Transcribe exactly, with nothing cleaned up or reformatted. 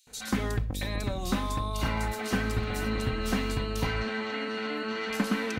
skirt and a long